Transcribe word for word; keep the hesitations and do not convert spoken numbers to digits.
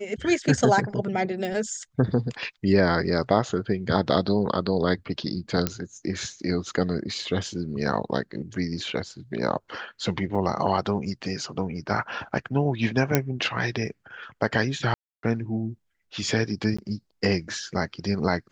It probably speaks to lack of open-mindedness. Yeah, yeah, that's the thing. I, I don't I don't like picky eaters. It's it's it's gonna it stresses me out. Like it really stresses me out. Some people are like, oh, I don't eat this, I don't eat that. Like, no, you've never even tried it. Like I used to have a friend who he said he didn't eat eggs. Like he didn't like